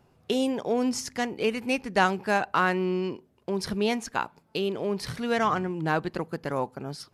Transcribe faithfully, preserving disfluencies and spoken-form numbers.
En ons kan, het dit net te danke aan ons gemeenskap en ons glo daaraan om nou betrokke te raak in ons